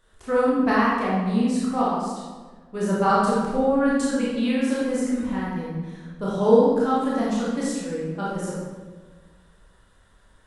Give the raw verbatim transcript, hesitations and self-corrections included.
thrown back and knees crossed, was about to pour into the ears of his companion the whole confidential history of his